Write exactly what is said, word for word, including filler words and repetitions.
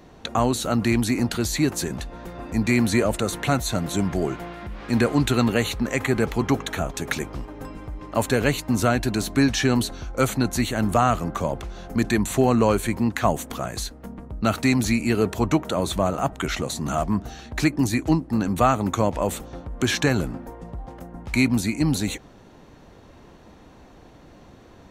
aus, an dem Sie interessiert sind, indem Sie auf das Platzhand-Symbol in der unteren rechten Ecke der Produktkarte klicken. Auf der rechten Seite des Bildschirms öffnet sich ein Warenkorb mit dem vorläufigen Kaufpreis. Nachdem Sie Ihre Produktauswahl abgeschlossen haben, klicken Sie unten im Warenkorb auf Bestellen. Geben Sie im sich